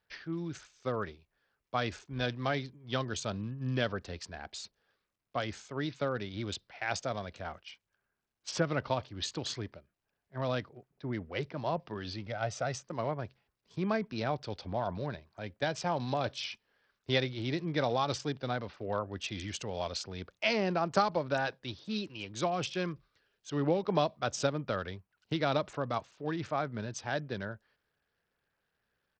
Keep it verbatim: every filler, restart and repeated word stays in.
two thirty. By th my younger son never takes naps. By three thirty, he was passed out on the couch. seven o'clock, he was still sleeping. And we're like, do we wake him up or is he, I, I said to my wife, like, he might be out till tomorrow morning. Like, that's how much he had. To, he didn't get a lot of sleep the night before, which he's used to a lot of sleep. And on top of that, the heat and the exhaustion. So we woke him up about seven thirty. He got up for about forty-five minutes, had dinner.